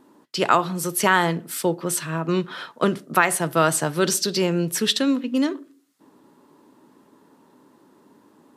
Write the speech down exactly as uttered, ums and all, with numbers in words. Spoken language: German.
die auch einen sozialen Fokus haben und vice versa. Würdest du dem zustimmen, Regine?